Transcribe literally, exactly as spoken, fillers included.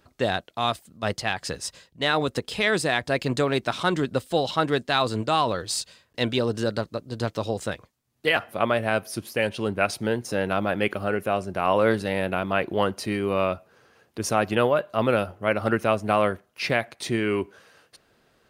that off my taxes. Now with the CARES Act, I can donate the hundred, the full hundred thousand dollars and be able to deduct, deduct the whole thing. Yeah, I might have substantial investments and I might make a hundred thousand dollars, and I might want to uh, decide, you know what, I'm going to write a hundred thousand dollar check to